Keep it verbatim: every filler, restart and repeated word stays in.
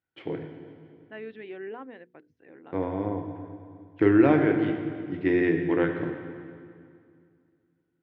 좋아해? 나 요즘에 열라면에 빠졌어, 열라면. 아. 열라면이 이게 뭐랄까